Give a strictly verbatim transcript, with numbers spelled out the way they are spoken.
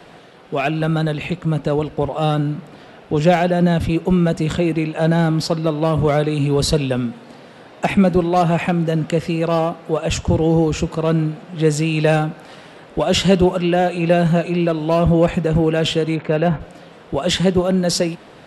وعلمنا الحكمة والقرآن وجعلنا في أمة خير الأنام صلى الله عليه وسلم. أحمد الله حمدا كثيرا وأشكره شكرا جزيلا، وأشهد أن لا إله إلا الله وحده لا شريك له، وأشهد أن سيدنا